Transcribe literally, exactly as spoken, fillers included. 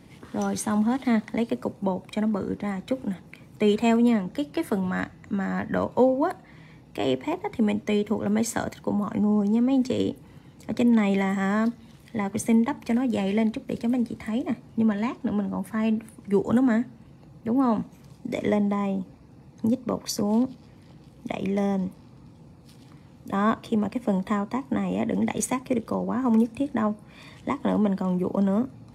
Rồi xong hết ha, lấy cái cục bột cho nó bự ra chút nè. Tùy theo nha, cái cái phần mà mà độ u á, cái iPad á, thì mình tùy thuộc là mấy sở thích của mọi người nha mấy anh chị. Ở trên này là hả, là tôi xin đắp cho nó dày lên chút để cho mấy anh chị thấy nè. Nhưng mà lát nữa mình còn phai dũa nữa mà, đúng không? Để lên đây, nhích bột xuống, đẩy lên. Đó, khi mà cái phần thao tác này á, đừng đẩy sát cuticle quá, không nhất thiết đâu. Lát nữa mình còn dũa nữa.